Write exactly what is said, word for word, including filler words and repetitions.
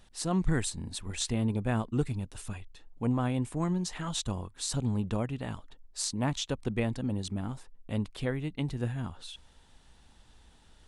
Some persons were standing about looking at the fight when my informant's house dog suddenly darted out, snatched up the bantam in his mouth, and carried it into the house.